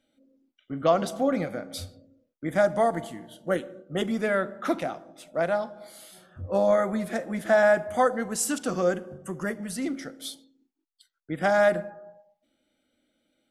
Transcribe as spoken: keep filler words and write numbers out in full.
We've gone to sporting events. We've had barbecues. Wait, maybe they're cookouts, right, Al? Or we've ha we've had partnered with Sisterhood for great museum trips. We've had